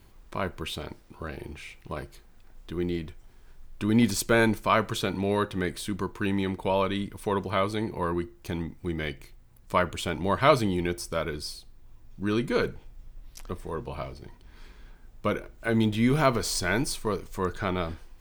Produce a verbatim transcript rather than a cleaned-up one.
five percent range. Like, do we need do we need to spend five percent more to make super premium quality affordable housing, or we can we make five percent more housing units that is really good affordable housing? But I mean, do you have a sense for for kind of